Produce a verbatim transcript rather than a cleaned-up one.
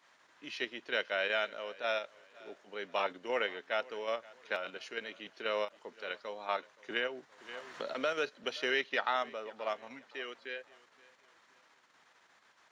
ئیشێکی ترەکە یان ئەوە تا وەکوڵی باگدۆرێکە کاتەوە کە لە شوێنێکی ترەوە کۆمپیوتەرەکە و هاک کرێ و ئەمە بە شێوەیەکی عام بەڵام هەمووی پێوترێ